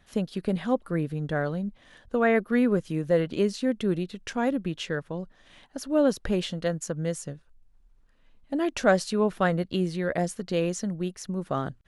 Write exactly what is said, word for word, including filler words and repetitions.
think you can help grieving, darling, though I agree with you that it is your duty to try to be cheerful, as well as patient and submissive. And I trust you will find it easier as the days and weeks move on.